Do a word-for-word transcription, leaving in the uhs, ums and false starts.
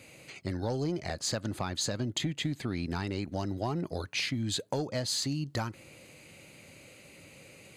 Enrolling at seven five seven, two two three, nine eight one one or choose O S C dot com.